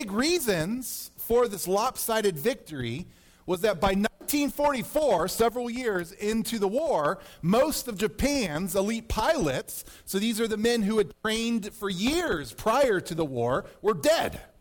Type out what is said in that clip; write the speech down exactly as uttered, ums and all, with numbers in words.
big reasons for this lopsided victory was that by nineteen forty-four, several years into the war, most of Japan's elite pilots, so these are the men who had trained for years prior to the war, were dead.